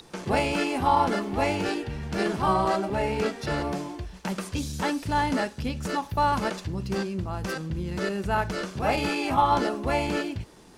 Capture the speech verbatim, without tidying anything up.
Way Holloway, will Holloway Joe. Als ich ein kleiner Keks noch war, hat Mutti mal zu mir gesagt, Way Holloway,